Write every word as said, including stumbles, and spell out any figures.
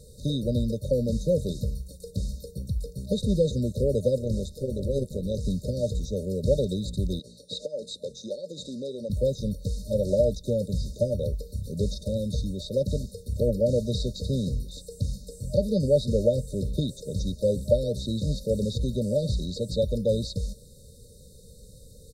he winning the Coleman Trophy. History doesn't record if Evelyn was pulled away from lifting cows to show her abilities to the scouts, but she obviously made an impression at a large camp in Chicago, at which time she was selected for one of the six teams. Evelyn wasn't a Rockford Peach, but she played five seasons for the Muskegon Lassies at second base